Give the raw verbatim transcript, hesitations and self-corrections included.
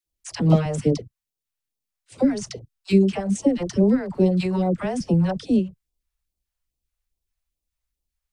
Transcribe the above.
Customize it. First, you can set it to work when you are pressing a key.